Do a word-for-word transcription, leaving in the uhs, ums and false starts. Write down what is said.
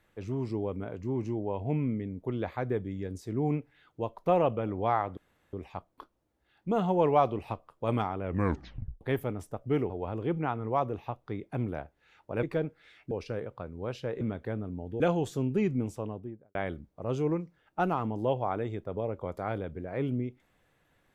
يأجوج ومأجوج وهم من كل حدب ينسلون واقترب الوعد الحق. ما هو الوعد الحق وما علاماته وكيف نستقبله وهل غبنا عن الوعد الحق أم لا؟ ولكن شائقا وشائما كان الموضوع له صنديد من صناديد العلم، رجل أنعم الله عليه تبارك وتعالى بالعلم